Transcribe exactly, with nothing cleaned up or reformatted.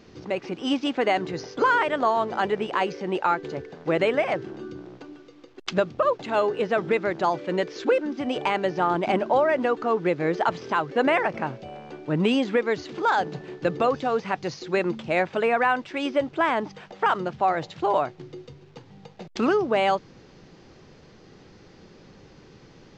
This makes it easy for them to slide along under the ice in the Arctic, where they live. The boto is a river dolphin that swims in the Amazon and Orinoco rivers of South America. When these rivers flood, the botos have to swim carefully around trees and plants from the forest floor. Blue whale